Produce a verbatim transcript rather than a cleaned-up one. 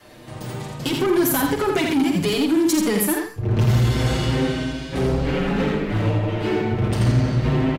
ఇప్పుడు నువ్వు సంతకం పెట్టింది దేని గురించో తెలుసా?